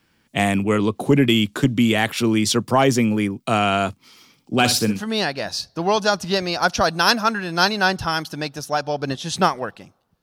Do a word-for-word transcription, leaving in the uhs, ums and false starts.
and where liquidity could be actually surprisingly uh, less, less than... For me, I guess. The world's out to get me. I've tried nine hundred ninety-nine times to make this light bulb, and it's just not working.